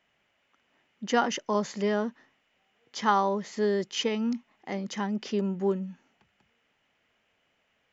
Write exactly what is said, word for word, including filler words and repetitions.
George Oehlers Chao Tzee Cheng and Chan Kim Boon